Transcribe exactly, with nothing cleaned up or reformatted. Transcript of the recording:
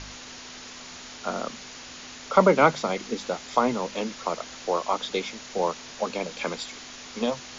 Um, carbon dioxide is the final end product for oxidation for organic chemistry. You know,